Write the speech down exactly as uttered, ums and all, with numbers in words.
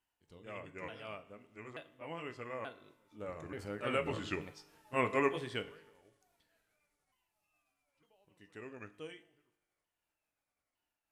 Ya, ya, ya. Vamos a revisar la, la tabla de posiciones. No, la tabla de posiciones. Porque creo que me estoy...